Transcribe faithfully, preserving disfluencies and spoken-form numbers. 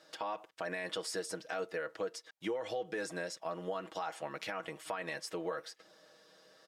top financial systems out there. It puts your whole business on one platform, accounting, finance, the works.